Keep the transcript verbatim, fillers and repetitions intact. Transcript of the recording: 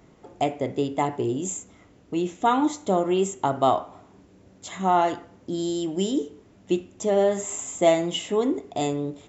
at the database, we found stories about Chai Yee Wei Victor Sassoon and